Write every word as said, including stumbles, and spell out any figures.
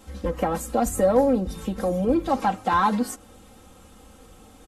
naquela situação em que ficam muito apartados.